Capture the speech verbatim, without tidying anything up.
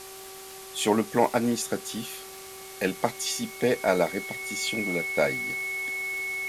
Sur le plan administratif, elle participait à la répartition de la taille.